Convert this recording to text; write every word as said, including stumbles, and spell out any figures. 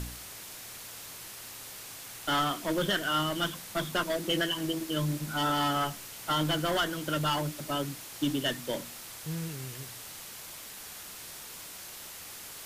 Uh, opo sir, uh, mas mas kakonti na lang din yung uh, uh, gagawa ng trabaho sa pagbibilad po. Mm-hmm.